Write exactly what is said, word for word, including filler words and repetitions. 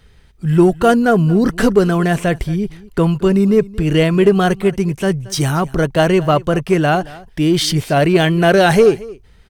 लोकांना मूर्ख बनवण्यासाठी कंपनीने पिरॅमिड मार्केटिंगचा ज्या प्रकारे वापर केला ते शिसारी आणणारं आहे.